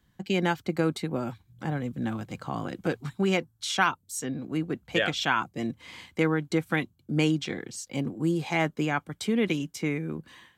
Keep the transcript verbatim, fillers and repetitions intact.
lucky enough to go to a, I don't even know what they call it, but we had shops and we would pick yeah. a shop and there were different majors and we had the opportunity to